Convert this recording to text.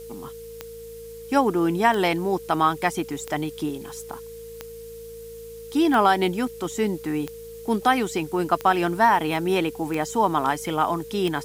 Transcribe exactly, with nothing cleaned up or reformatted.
Jouduin jälleen muuttamaan käsitystäni Kiinasta. Kiinalainen juttu syntyi, kun tajusin, kuinka paljon vääriä mielikuvia suomalaisilla on Kiinasta